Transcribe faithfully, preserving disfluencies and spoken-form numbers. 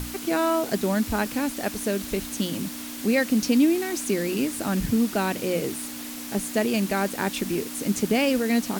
Heck y'all, Adorned Podcast, episode fifteen. We are continuing our series on who God is, a study in God's attributes. And today we're going to talk